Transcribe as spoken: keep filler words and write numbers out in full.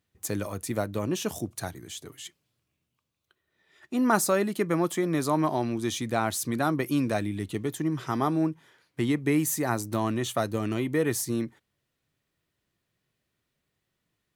اطلاعاتی و دانش خوبتری داشته باشیم. این مسائلی که به ما توی نظام آموزشی درس میدن به این دلیله که بتونیم هممون به یه بیسی از دانش و دانایی برسیم